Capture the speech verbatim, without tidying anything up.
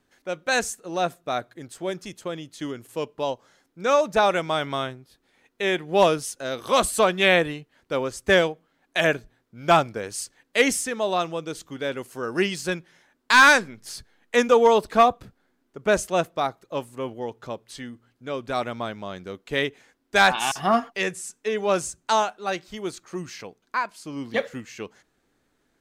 the best left back in twenty twenty-two in football. No doubt in my mind, it was a Rossoneri that was Theo Hernandez. A C Milan won the Scudetto for a reason. And in the World Cup, the best left back of the World Cup too. No doubt in my mind, okay? That's, uh-huh. it's, it was, uh, like, he was crucial. Absolutely yep. crucial.